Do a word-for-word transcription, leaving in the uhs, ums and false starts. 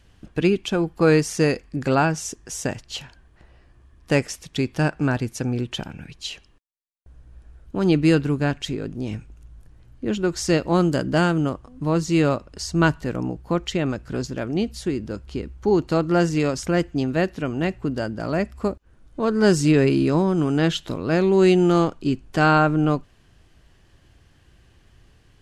Priča u kojoj se glas seća. Tekst čita Marica Miličanović. On je bio drugačiji od nje. Još dok se onda davno vozio s materom u kočijama kroz ravnicu i dok je put odlazio s letnjim vetrom nekuda daleko, odlazio je i on u nešto lelujno i tavno